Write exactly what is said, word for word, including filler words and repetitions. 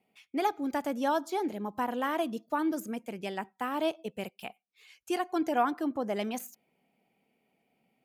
Nella puntata di oggi andremo a parlare di quando smettere di allattare e perché. Ti racconterò anche un po' della mia storia